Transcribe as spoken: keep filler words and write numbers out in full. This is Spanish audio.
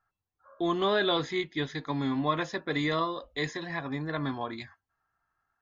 Uno de los sitios que conmemora ese período es el Jardín de la Memoria.